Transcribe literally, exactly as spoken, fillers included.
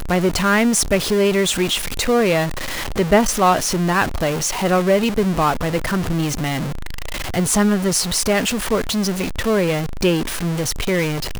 By the time speculators reached Victoria, the best lots in that place had already been bought by the company's men, and some of the substantial fortunes of Victoria date from this period.